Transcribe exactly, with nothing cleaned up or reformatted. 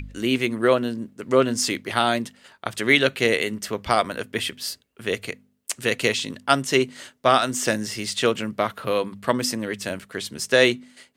leaving Ronan, the Ronan suit behind. After relocating to apartment of Bishop's vaca- vacation auntie, Barton sends his children back home, promising the return for Christmas Day.